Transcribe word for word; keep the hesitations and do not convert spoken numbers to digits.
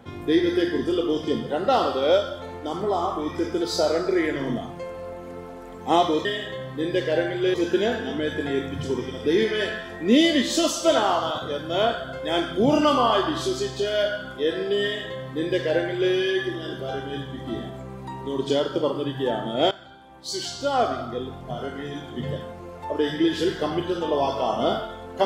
ദൈവത്തെ കുറിച്ചുള്ള ബോധ്യം. രണ്ടാമത്, നമ്മൾ ആ ബോധ്യത്തിന് സറണ്ടർ ചെയ്യണമെന്നാണ്. ആ ബോധ്യം നിന്റെ കരങ്ങളിലേക്കത്തിന് നമ്മെ തന്നെ ഏൽപ്പിച്ചു കൊടുക്കണം. ദൈവമേ, നീ വിശ്വസ്തനാണ് എന്ന് ഞാൻ പൂർണ്ണമായി വിശ്വസിച്ച് എന്നെ നിന്റെ കരങ്ങളിലേക്ക് ഞാൻ പരമേൽപ്പിക്കുകയാണ്. എന്നോട് ചേർത്ത് പറഞ്ഞിരിക്കുകയാണ്, സൃഷ്ടാവിങ്കൽ പരമേൽപ്പിക്കാൻ. അവിടെ ഇംഗ്ലീഷിൽ കമ്മിറ്റ് എന്നുള്ള വാക്കാണ്.